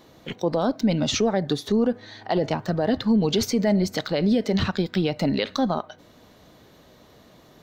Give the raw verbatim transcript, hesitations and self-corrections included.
القضاة من مشروع الدستور الذي اعتبرته مجسداً لاستقلالية حقيقية للقضاء.